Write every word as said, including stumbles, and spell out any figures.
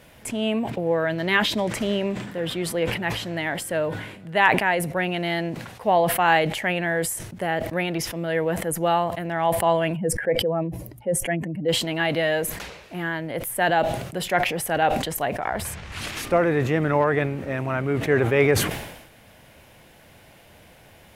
team or in the national team, there's usually a connection there. So that guy's bringing in qualified trainers that Randy's familiar with as well, and they're all following his curriculum, his strength and conditioning ideas, and it's set up, the structure's set up just like ours. Started a gym in Oregon, and when I moved here to Vegas,